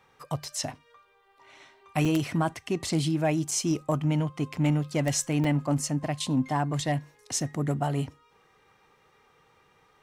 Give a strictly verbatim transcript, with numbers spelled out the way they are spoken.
k otce. A jejich matky, přežívající od minuty k minutě ve stejném koncentračním táboře, se podobaly